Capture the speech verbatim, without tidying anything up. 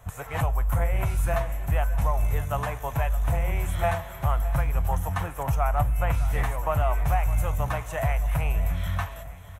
Killer with crazy. Death Row is the label that pays me. Unfadable, so please don't try to fake this. But uh, back to the lecture at hand.